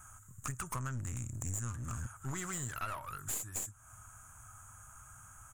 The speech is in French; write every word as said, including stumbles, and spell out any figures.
plutôt quand même des, des hommes. Hein. Oui, oui, alors c'est, c'est